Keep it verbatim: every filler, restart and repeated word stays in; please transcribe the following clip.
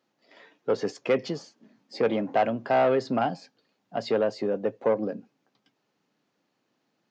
Los sketches se orientaron cada vez más hacia la ciudad de Portland.